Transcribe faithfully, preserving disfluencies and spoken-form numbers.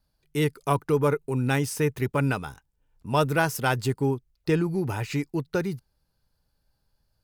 एक अक्टोबर उन्नाइस सय त्रिपन्नमा मद्रास राज्यको तेलुगुभाषी उत्तरी